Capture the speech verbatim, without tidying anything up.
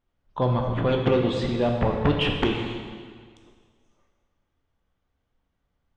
Coma, fue producida por Butch Vig.